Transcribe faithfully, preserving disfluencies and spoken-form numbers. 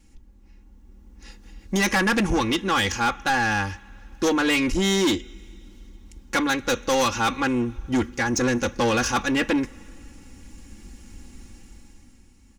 มีอาการน่าเป็นห่วงนิดหน่อยครับแต่ตัวมะเร็งที่กำลังเติบโตครับมันหยุดการเจริญเติบโตแล้วครับอันนี้เป็น